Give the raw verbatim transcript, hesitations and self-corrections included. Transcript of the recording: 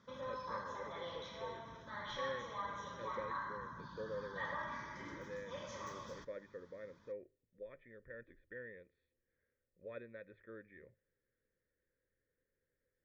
touchdown, what a good first play. And had a guy scoring to go the other way. And then when you were twenty-five, you started buying them. So watching your parents' experience, why didn't that discourage you?